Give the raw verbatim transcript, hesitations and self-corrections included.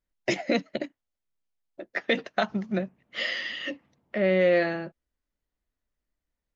Coitado, né? É,